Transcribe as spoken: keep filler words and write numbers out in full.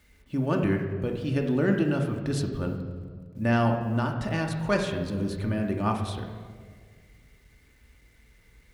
He wondered, but he had learned enough of discipline now not to ask questions of his commanding officer.